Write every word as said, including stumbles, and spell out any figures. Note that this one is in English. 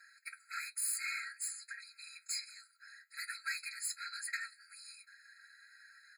It sounds pretty neat too. I like it as well as Emily.